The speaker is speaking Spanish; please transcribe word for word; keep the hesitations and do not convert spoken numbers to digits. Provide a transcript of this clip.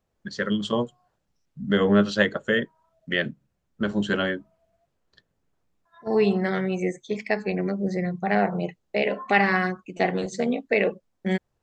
Me cierro los ojos, bebo una taza de café, bien, me funciona bien. Uy, no, a mí sí es que el café no me funciona para dormir, pero para quitarme el sueño, pero